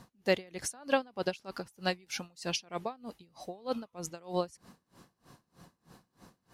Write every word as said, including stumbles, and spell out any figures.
Дарья Александровна подошла к остановившемуся шарабану и холодно поздоровалась.